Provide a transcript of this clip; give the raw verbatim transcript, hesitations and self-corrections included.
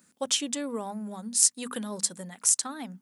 What you do wrong once, you can alter the next time.